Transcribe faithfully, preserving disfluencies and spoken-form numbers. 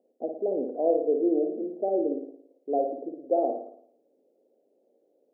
I slunk out of the room in silence, like it is dark.